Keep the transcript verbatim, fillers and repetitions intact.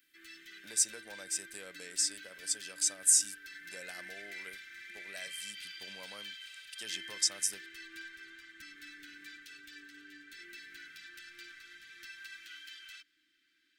Là, c'est là que mon anxiété a baissé, puis après ça, j'ai ressenti de l'amour là, pour la vie, puis pour moi-même, puis que j'ai pas ressenti depuis.